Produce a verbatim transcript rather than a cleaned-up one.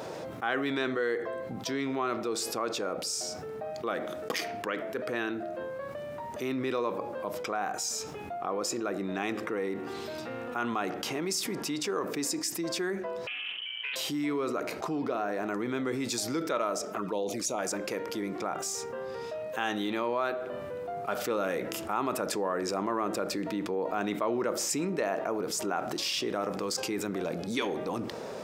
I remember doing one of those touch-ups, like break the pen in middle of, of class. I was in like in ninth grade, and my chemistry teacher or physics teacher, he was like a cool guy, and I remember he just looked at us and rolled his eyes and kept giving class. And you know what? I feel like I'm a tattoo artist, I'm around tattooed people, and if I would have seen that, I would have slapped the shit out of those kids and be like, yo, don't